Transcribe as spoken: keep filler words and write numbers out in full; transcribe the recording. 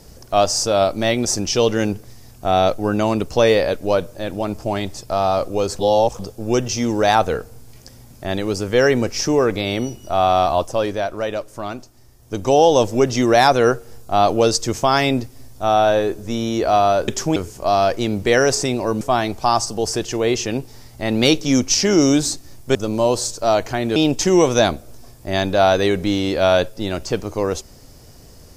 Us uh, Magnuson children uh, were known to play at what at one point uh, was called Would You Rather. And it was a very mature game, uh, I'll tell you that right up front. The goal of Would You Rather uh, was to find uh, the uh, between uh, embarrassing or mystifying possible situation and make you choose the most uh, kind of between two of them. And uh, they would be, uh, you know, typical responses.